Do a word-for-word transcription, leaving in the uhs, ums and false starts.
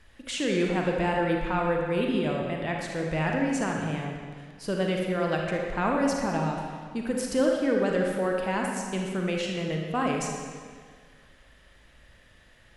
Make sure you have a battery-powered radio and extra batteries on hand, so that if your electric power is cut off, you could still hear weather forecasts, information, and advice